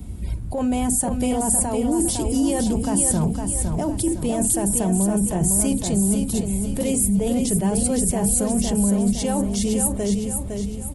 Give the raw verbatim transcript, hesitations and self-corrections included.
Começa pela saúde e educação. É o que pensa Samantha Sitnik, presidente da Associação de Mães de Autistas.